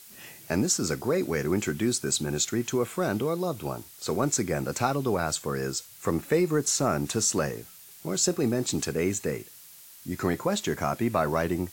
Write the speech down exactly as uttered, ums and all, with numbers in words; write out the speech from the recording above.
And this is a great way to introduce this ministry to a friend or loved one. So once again, the title to ask for is From Favorite Son to Slave, or simply mention today's date. You can request your copy by writing